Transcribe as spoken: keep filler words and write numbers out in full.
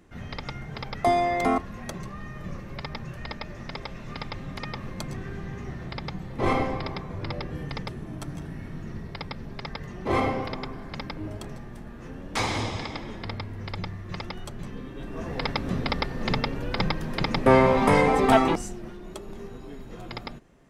Habis.